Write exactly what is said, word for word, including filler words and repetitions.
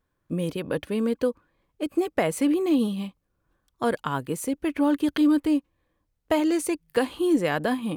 میرے بٹوے میں تو اتنے پیسے بھی نہیں ہیں اور آگے سے پٹرول کی قیمتیں پہلے سے کہیں زیادہ ہیں۔